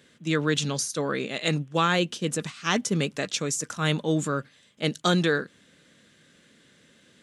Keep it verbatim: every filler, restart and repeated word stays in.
the original story and why kids have had to make that choice to climb over and under